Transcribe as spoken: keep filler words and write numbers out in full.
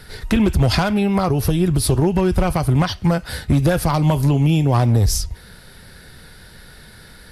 كلمة محامي معروفة، يلبس الروبة ويترافع في المحكمة يدافع عن المظلومين وعن الناس.